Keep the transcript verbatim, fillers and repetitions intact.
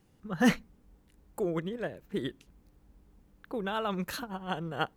ไม่กูนี่แหละผิดกูน่ารำคาญอะ